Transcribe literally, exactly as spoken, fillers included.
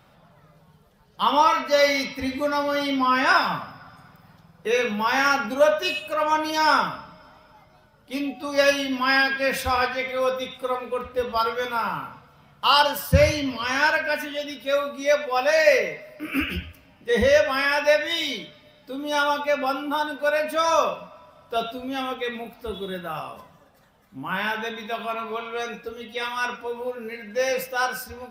আমার যে ত্রিগুণময়ী মায়া, এ মায়া দুরতিক্রমণীয়, কিন্তু এই মায়াকে সহজে কেউ অতিক্রম করতে পারবে না। আর সেই মায়ার কাছে যদি কেউ গিয়ে বলে যে হে মায়া দেবী, তুমি আমাকে বন্ধন করেছো, তা তুমি আমাকে মুক্ত করে দাও, মায়া দেবী তখন বলবেন তুমি কি আমার প্রভুর নির্দেশ তার শ্রীমুখ